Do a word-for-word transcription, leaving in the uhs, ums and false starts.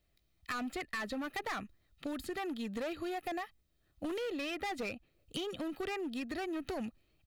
ᱟᱢ ᱪᱮᱫ ᱟᱸᱡᱚᱢ ᱟᱠᱟᱫᱟᱢ ᱯᱩᱲᱥᱤ ᱨᱮᱱ ᱜᱤᱫᱽᱨᱟᱹᱭ ᱦᱩᱭ ᱟᱠᱟᱱᱟ? ᱩᱱᱤᱭ ᱞᱟᱹᱭ ᱮᱫᱟ ᱡᱮ ᱤᱧ ᱩᱱᱠᱩ ᱨᱮᱱ ᱜᱤᱫᱽᱨᱟᱹ ᱧᱩᱛᱩᱢ